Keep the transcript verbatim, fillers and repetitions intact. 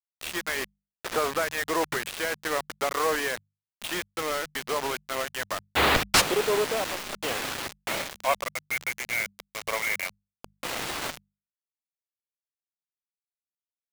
причиной создания группы. Счастья вам, здоровья, чистого безоблачного неба. Крутой этап. Патрульный присоединяется к направлению.